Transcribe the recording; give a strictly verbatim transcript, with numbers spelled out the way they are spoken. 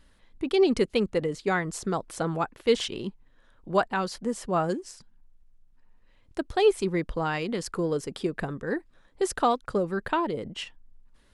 beginning to think that his yarn smelt somewhat fishy, what house this was. "The place," he replied, as cool as a cucumber, "is called Clover Cottage."